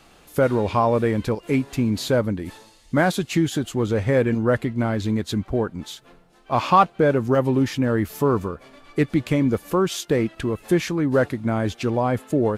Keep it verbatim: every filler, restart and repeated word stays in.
federal holiday until eighteen seventy, Massachusetts was ahead in recognizing its importance. A hotbed of revolutionary fervor, it became the first state to officially recognize July fourth